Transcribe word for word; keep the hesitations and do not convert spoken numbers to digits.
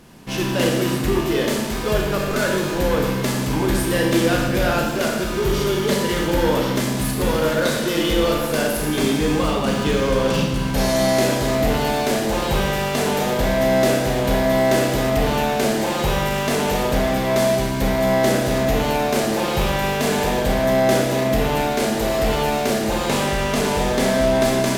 Читай в Фейсбуке только про любовь, мыслями о гадах душу не тревожь. Скоро разберется с ними молодежь.